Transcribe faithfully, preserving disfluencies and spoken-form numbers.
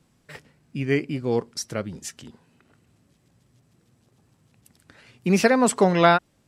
y de Igor Stravinsky. Iniciaremos con la